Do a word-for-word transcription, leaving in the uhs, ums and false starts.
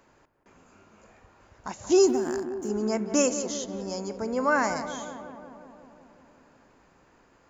афина ты меня бесишь меня не понимаешь